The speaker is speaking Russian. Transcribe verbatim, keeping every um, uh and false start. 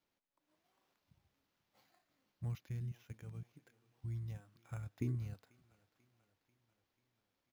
Может, и Алиса говорит хуйня, а ты нет.